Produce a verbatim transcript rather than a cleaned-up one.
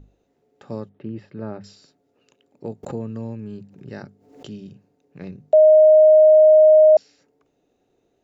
Tortillas, Okonomiyaki, and